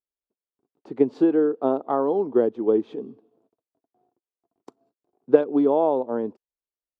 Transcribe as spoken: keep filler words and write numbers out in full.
to consider uh, our own graduation that we all are in.